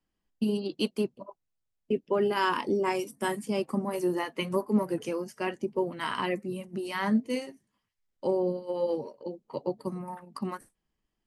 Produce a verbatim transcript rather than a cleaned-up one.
Y, y tipo, tipo la, la estancia y cómo es, o sea, tengo como que, que buscar tipo una Airbnb antes o, o, co- o cómo, cómo